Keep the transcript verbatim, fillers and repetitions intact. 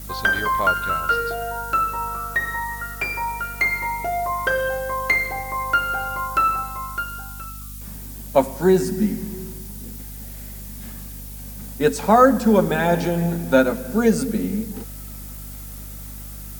listen to your podcasts. A frisbee. It's hard to imagine that a frisbee